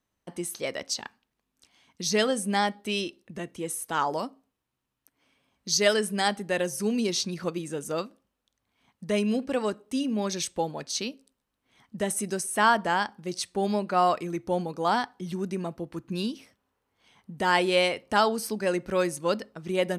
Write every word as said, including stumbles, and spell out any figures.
ti sljedeća. Žele znati da ti je stalo, žele znati da razumiješ njihov izazov, da im upravo ti možeš pomoći, da si do sada već pomogao ili pomogla ljudima poput njih, da je ta usluga ili proizvod vrijedan